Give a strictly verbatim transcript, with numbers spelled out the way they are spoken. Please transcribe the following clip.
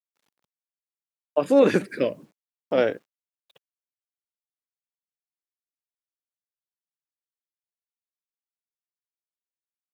あ、そうですか。はい。